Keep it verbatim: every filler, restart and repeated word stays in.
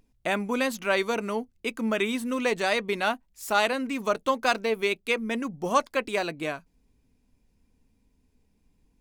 Ambulance driver ਨੂੰ ਇੱਕ ਮਰੀਜ਼ ਨੂੰ ਲਿਜਾਏ ਬਿਨਾਂ ਸਾਇਰਨ ਦੀ ਵਰਤੋਂ ਕਰਦੇ ਵੇਖ ਕੇ ਮੈਨੂੰ ਬਹੁਤ ਘਟੀਆ ਲੱਗਿਆ।